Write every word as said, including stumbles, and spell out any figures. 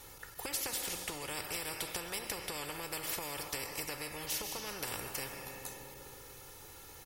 Questa struttura era totalmente autonoma dal forte ed aveva un suo comandante.